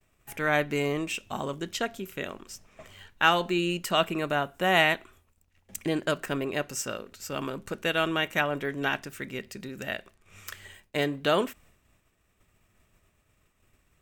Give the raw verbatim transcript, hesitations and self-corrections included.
after I binge all of the Chucky films. I'll be talking about that in an upcoming episode. So I'm going to put that on my calendar not to forget to do that. And don't